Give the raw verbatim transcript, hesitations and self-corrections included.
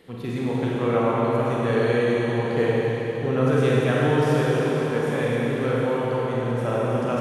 muchísimo que el programa es muy fácil de ver y como que uno se siente a gusto y hace lo que usted esté en tipo de foto mientras está haciendo otras